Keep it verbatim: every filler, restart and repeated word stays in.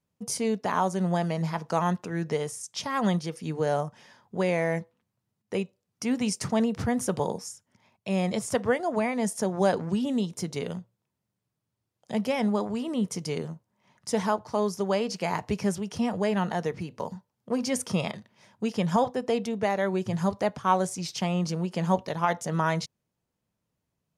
two thousand women have gone through this challenge, if you will, where they do these twenty principles. And it's to bring awareness to what we need to do. Again, what we need to do to help close the wage gap, because we can't wait on other people. We just can't. We can hope that they do better. We can hope that policies change, and we can hope that hearts and minds